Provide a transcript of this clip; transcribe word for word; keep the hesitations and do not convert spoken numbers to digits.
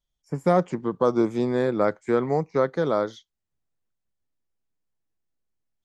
C'est ça, tu peux pas deviner. Là, actuellement, tu as quel âge?